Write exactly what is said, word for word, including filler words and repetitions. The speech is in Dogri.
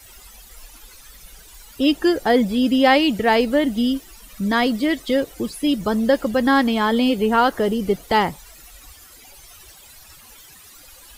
इक अल्जीरियाई ड्राइवर गी नाइजर च उस्सी बंधक बनाने आह्‌लें रिहा करी दित्ता ऐ।